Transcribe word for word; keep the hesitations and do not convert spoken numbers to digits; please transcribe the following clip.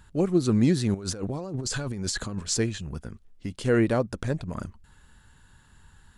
What was amusing was that while I was having this conversation with him, he carried out the pantomime.